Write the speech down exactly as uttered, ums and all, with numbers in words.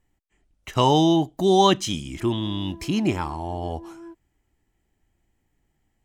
抽锅鸡中啼鸟。